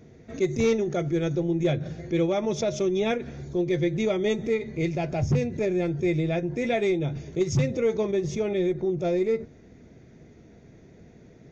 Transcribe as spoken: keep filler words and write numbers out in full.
que tiene un campeonato mundial, pero vamos a soñar con que efectivamente el data center de Antel, el Antel Arena, el centro de convenciones de Punta del Este,